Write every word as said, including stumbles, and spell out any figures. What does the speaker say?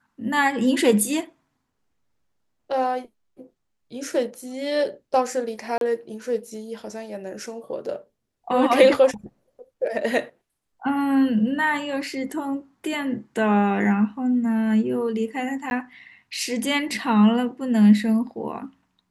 那饮水机。呃，饮水机倒是离开了饮水机，好像也能生活的，因为哦，可以喝水。对，嗯，那又是通电的，然后呢，又离开了它，时间长了不能生活。